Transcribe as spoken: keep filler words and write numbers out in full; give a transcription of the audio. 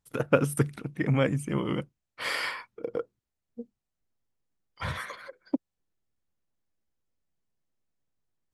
Estoy quemadísimo, güey.